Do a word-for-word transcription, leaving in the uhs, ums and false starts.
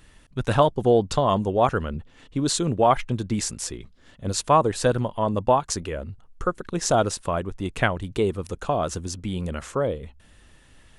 With the help of old Tom the waterman, he was soon washed into decency, and his father set him on the box again, perfectly satisfied with the account he gave of the cause of his being in a fray.